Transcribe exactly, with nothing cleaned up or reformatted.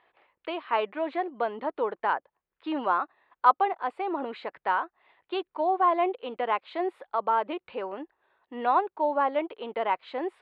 ते हायड्रोजन बंध तोडतात किंवा आपण असे म्हणू शकता की कोव्हॅलंट इंटरॅक्शन्स अबाधित ठेवून नॉन कोव्हॅलंट इंटरॅक्शन्स